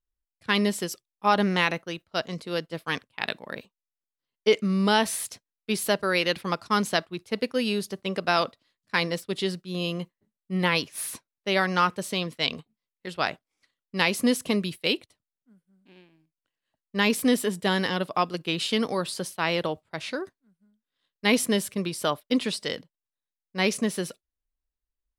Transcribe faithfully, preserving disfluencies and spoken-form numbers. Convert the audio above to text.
kindness is automatically put into a different category. It must be separated from a concept we typically use to think about kindness, which is being nice. They are not the same thing. Here's why. Niceness can be faked. Mm-hmm. Mm. Niceness is done out of obligation or societal pressure. Mm-hmm. Niceness can be self-interested. Niceness is